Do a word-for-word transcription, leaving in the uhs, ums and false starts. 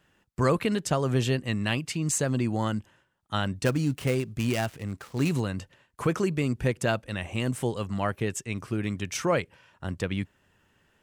broke into television in nineteen seventy-one on W K B F in Cleveland, quickly being picked up in a handful of markets, including Detroit on W.